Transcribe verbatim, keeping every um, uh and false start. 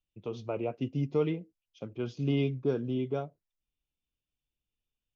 vinto svariati titoli, Champions League, Liga.